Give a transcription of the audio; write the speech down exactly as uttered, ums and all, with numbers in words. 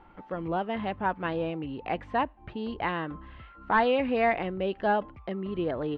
from Love and Hip Hop Miami. Accept P M. Fire hair and makeup immediately.